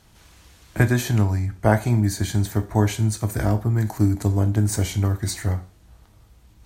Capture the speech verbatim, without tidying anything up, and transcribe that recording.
Additionally, backing musicians for portions of the album include the London Session Orchestra.